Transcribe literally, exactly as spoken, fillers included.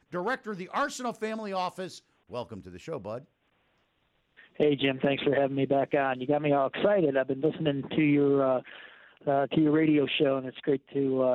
director of the Arsenault Family Office. Welcome to the show, bud. Hey, Jim. Thanks for having me back on. You got me all excited. I've been listening to your uh, uh, to your radio show, and it's great to uh,